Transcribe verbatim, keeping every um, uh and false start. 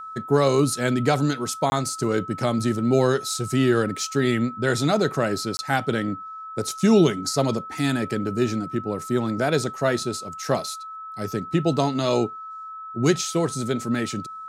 It grows and the government response to it becomes even more severe and extreme. There's another crisis happening that's fueling some of the panic and division that people are feeling. That is a crisis of trust. I think people don't know which sources of information